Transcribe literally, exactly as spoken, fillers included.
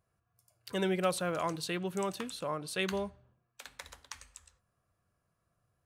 And then we can also have it on disable if you want to. So on disable.